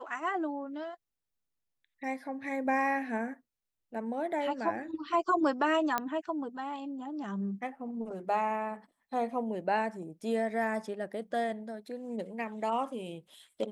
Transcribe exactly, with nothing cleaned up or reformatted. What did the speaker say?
Á luôn á. hai không hai ba hả? Là mới đây hai không, mà. hai không một ba nhầm, hai không một ba em nhớ nhầm. hai không một ba, hai không một ba thì chia ra chỉ là cái tên thôi, chứ những năm đó thì trên